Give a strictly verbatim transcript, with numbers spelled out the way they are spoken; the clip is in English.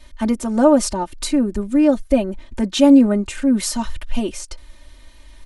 And it's a lowest off, too, the real thing, the genuine, true soft paste.